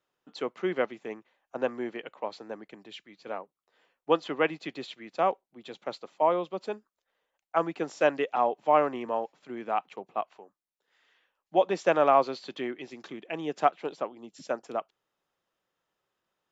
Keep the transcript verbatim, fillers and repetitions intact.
to approve everything and then move it across, and then we can distribute it out. Once we're ready to distribute out, we just press the Files button and we can send it out via an email through the actual platform. What this then allows us to do is include any attachments that we need to send to that